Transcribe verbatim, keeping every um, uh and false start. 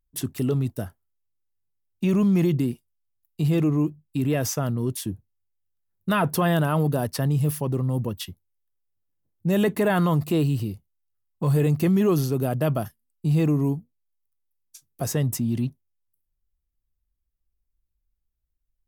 otu kilomita. Iru mmiri dị ihe ruru iri asaa na otu, na-atụ anya na anwụ ga-acha n'ihe fọdụrụ n'ụbọchị. N'elekere anọ nke ehihie, ohere nke mmiri ozuzo ga-adaba ihe ruru pasentị iri.